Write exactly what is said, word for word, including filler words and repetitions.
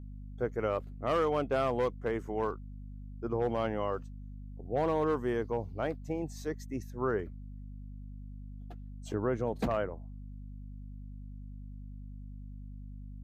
pick it up. I already went down, looked, paid for it, did the whole nine yards. A one-owner vehicle, nineteen sixty-three. It's the original title.